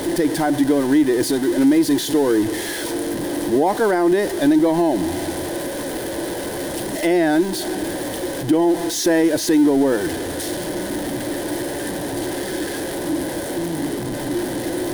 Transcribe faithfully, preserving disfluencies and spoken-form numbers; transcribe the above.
take time to go and read it. It's a, an amazing story. Walk around it and then go home. And don't say a single word.